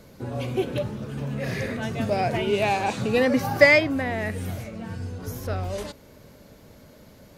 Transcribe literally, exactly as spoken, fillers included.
But yeah, you're gonna be famous. So